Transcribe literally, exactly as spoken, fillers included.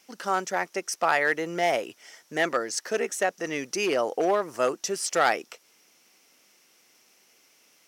The contract expired in May. Members could accept the new deal or vote to strike.